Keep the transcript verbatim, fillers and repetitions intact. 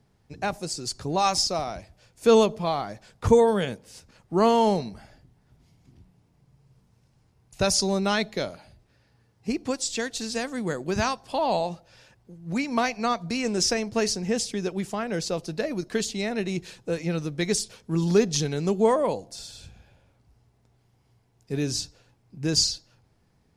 Ephesus, Colossae, Philippi, Corinth, Rome, Thessalonica. He puts churches everywhere. Without Paul, we might not be in the same place in history that we find ourselves today with Christianity, uh, you know, the biggest religion in the world. It is this